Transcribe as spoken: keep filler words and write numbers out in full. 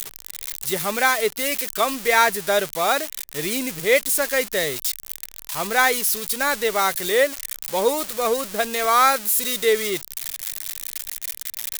जे हमरा एतेक कम ब्याज दर पर ऋण भेट सकैत अछि। हमरा ई सूचना देबाक लेल बहुत बहुत धन्यवाद श्री डेविड।